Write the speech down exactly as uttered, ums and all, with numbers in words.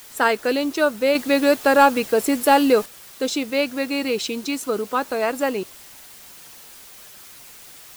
सायकलींच्यो वेगवेगळ्यो तरा विकसीत जाल्ल्यो तशी वेगवेगळी रेशींचीं स्वरूपां तयार जालीं.